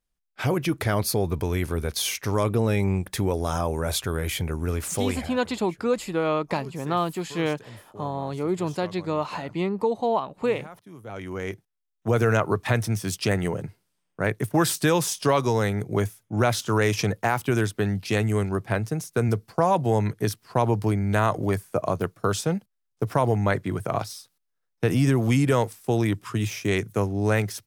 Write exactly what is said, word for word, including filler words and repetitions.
How would you counsel the believer that's struggling to allow restoration to really fully? 第一次听到这首歌曲的感觉呢，就是，呃，有一种在这个海边篝火晚会。You have to evaluate whether or not repentance is genuine, right? If we're still struggling with restoration after there's been genuine repentance, then the problem is probably not with the other person. The problem might be with us. That either we don't fully appreciate the lengths